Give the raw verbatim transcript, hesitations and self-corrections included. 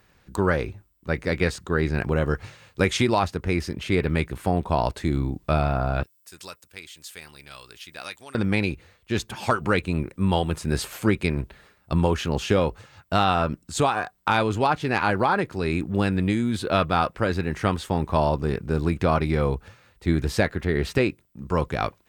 Grey, like I guess Grey's in it, whatever. Like she lost a patient, and she had to make a phone call to uh, to let the patient's family know that she died. Like one of the many just heartbreaking moments in this freaking emotional show. Um, so I, I was watching that. Ironically, when the news about President Trump's phone call, the, the leaked audio to the Secretary of State broke out,